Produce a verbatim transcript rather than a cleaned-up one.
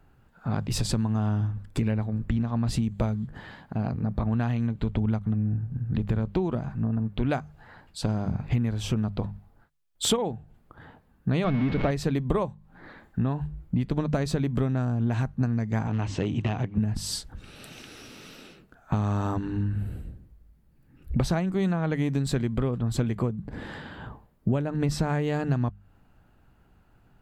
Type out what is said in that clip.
at isa sa mga kilala kong pinakamasipag at uh, na pangunahing nagtutulak ng literatura, no, ng tula sa henerasyon na to. So, ngayon dito tayo sa libro, no? Dito muna tayo sa libro na lahat ng nag-aanas ay inaagnas. Um, basahin ko yung nakalagay dun sa libro, no, sa likod. Walang Mesaya na map